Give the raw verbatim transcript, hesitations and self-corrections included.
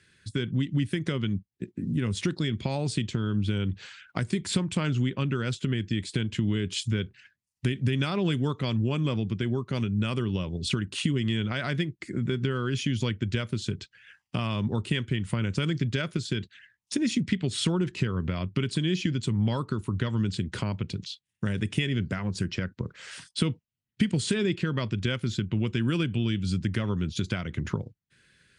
that we, we think of in, you know, strictly in policy terms. And I think sometimes we underestimate the extent to which that they, they not only work on one level, but they work on another level, sort of queuing in. I, I think that there are issues like the deficit um, or campaign finance. I think the deficit, it's an issue people sort of care about, but it's an issue that's a marker for government's incompetence, right? They can't even balance their checkbook. So people say they care about the deficit, but what they really believe is that the government's just out of control.